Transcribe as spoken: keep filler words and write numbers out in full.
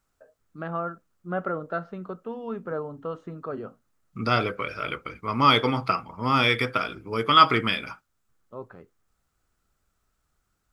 Mejor me preguntas cinco tú y pregunto cinco yo. Dale pues, dale pues. Vamos a ver cómo estamos. Vamos a ver qué tal. Voy con la primera. Ok.